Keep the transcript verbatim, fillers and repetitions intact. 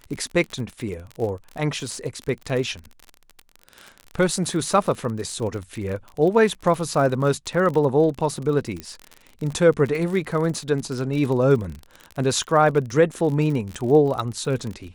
expectant fear, or anxious expectation. Persons who suffer from this sort of fear always prophesy the most terrible of all possibilities, interpret every coincidence as an evil omen, and ascribe a dreadful meaning to all uncertainty.